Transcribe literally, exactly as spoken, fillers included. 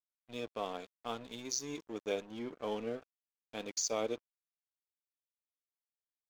nearby, uneasy with their new owner and excited